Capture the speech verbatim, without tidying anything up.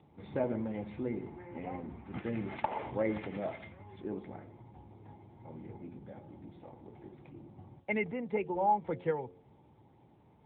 a seven-man sled, and the thing was raising up. It was like, oh yeah, we can definitely do something with this kid. And it didn't take long for Carroll